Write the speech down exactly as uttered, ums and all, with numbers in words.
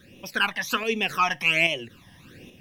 Mostrar que soy mejor que él.